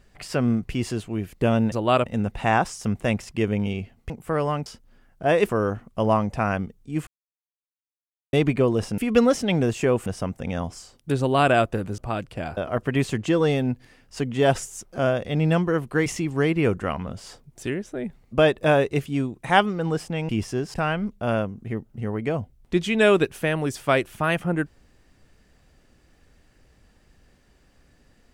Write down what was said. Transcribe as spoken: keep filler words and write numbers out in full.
Some pieces we've done a lot of in the past, some Thanksgiving-y for a long, uh, for a long time. You've maybe go listen. If you've been listening to the show for something else. There's a lot out there, this podcast. Uh, our producer, Jillian, suggests uh, any number of Gracie radio dramas. Seriously? But uh, if you haven't been listening pieces time, um, here here we go. Did you know that families fight five hundred